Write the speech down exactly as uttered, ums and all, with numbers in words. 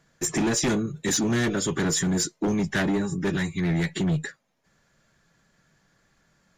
La destilación es una de las operaciones unitarias de la ingeniería química.